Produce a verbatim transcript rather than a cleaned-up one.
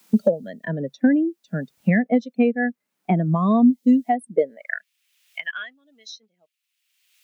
Coleman. I'm an attorney turned parent educator and a mom who has been there. And I'm on a mission to help